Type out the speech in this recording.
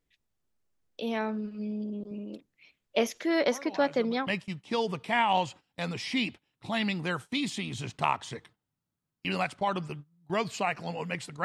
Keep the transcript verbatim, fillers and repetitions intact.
Et euh, est-ce que, est-ce que toi t'aimes bien? Make you kill the cows and the sheep, claiming their feces is toxic. Even though that's part of the growth cycle and what makes the grass.